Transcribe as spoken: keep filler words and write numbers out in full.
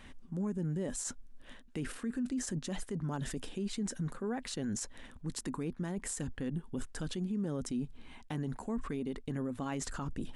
More than this, they frequently suggested modifications and corrections, which the great man accepted with touching humility and incorporated in a revised copy.